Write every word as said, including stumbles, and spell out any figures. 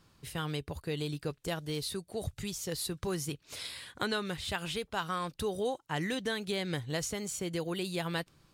fermé pour que l'hélicoptère des secours puisse se poser. Un homme chargé par un taureau à Leudinguem. La scène s'est déroulée hier matin.